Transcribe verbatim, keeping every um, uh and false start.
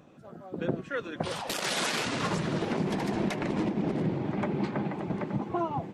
But I'm sure the